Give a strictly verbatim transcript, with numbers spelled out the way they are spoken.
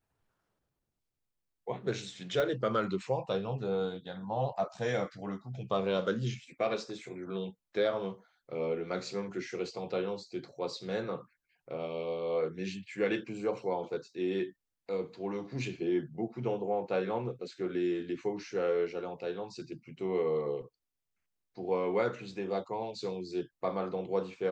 Ouais, bah, je suis déjà allé pas mal de fois en Thaïlande euh, également. Après, euh, pour le coup, comparé à Bali, je suis pas resté sur du long terme. Euh, le maximum que je suis resté en Thaïlande, c'était trois semaines. Euh, mais j'y suis allé plusieurs fois en fait. Et euh, pour le coup, j'ai fait beaucoup d'endroits en Thaïlande parce que les, les fois où je suis, euh, j'allais en Thaïlande, c'était plutôt euh, pour euh, ouais, plus des vacances et on faisait pas mal d'endroits différents.